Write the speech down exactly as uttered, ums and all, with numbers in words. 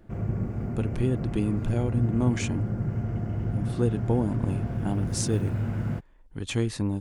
but appeared to be impelled into motion and flitted buoyantly out of the city, retracing